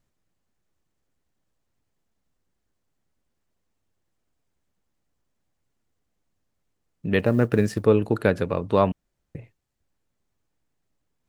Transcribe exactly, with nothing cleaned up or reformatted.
बेटा मैं प्रिंसिपल को क्या जवाब दूँ आप?